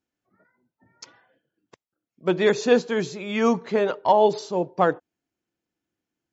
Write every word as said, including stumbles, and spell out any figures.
But dear sisters, you can also participate